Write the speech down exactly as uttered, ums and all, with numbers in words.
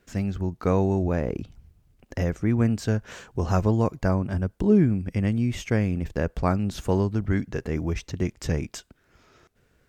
things will go away. Every winter will have a lockdown and a bloom in a new strain if their plans follow the route that they wish to dictate.